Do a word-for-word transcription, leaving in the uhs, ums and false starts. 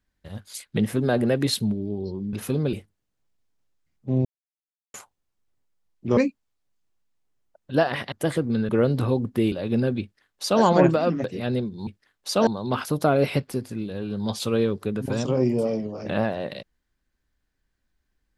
من فيلم أجنبي اسمه الفيلم ايه. مم. لا. لا، اتاخد من جراند هوك دي الأجنبي، بس هو اسمع معمول بقى ب... الفيلم كده. يعني بس هو محطوط عليه حتة ال- المصرية وكده، فاهم. مصرية، أيوه أيوه. آه،